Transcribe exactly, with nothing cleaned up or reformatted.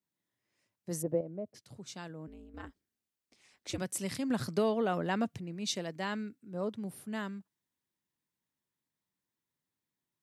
וזה באמת תחושה לא נעימה. כשמצליחים לחדור לעולם הפנימי של אדם מאוד מופנם,